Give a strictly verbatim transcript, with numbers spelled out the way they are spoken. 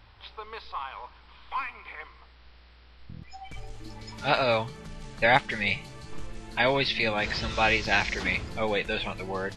It's the missile. Find him. Uh-oh. They're after me. I always feel like somebody's after me. Oh wait, those aren't the words.